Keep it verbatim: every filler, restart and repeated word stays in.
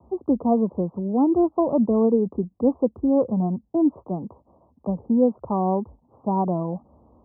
is because of his wonderful ability to disappear in an instant that he is called Shadow.